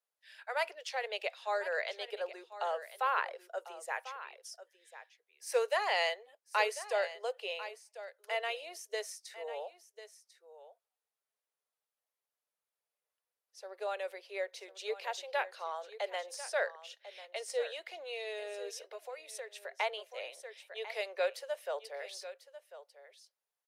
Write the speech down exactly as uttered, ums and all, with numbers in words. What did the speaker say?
Or am I going to try to make it harder and make it a loop of five of these attributes? So then I start looking, and I use this tool. So we're going over here to geocaching dot com and then search. And so you can use, before you search for anything, you can go to the filters.